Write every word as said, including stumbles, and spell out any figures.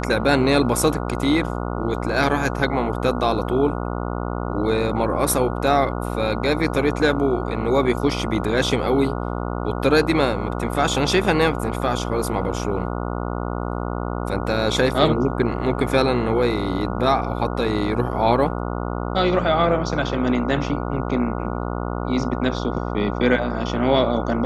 تلعبها ان هي البساط الكتير وتلاقيها راحت هجمة مرتدة على طول ومرقصة وبتاع. فجافي طريقة لعبه ان هو بيخش بيتغاشم قوي، والطريقة دي ما, ما بتنفعش. انا شايفها ان هي ما بتنفعش خالص مع برشلونة. فانت شايف ان اه ممكن ممكن فعلا ان هو يتباع او حتى يروح اعارة؟ اه يروح اعاره مثلا عشان ما نندمش، ممكن يثبت نفسه في فرقه، عشان هو او كان